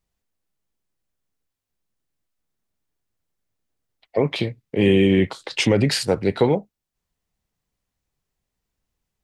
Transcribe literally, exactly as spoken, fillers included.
Ok. Et tu m'as dit que ça s'appelait comment?